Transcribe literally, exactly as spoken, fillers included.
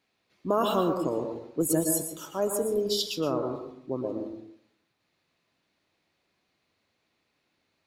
My uncle was a surprisingly strong woman.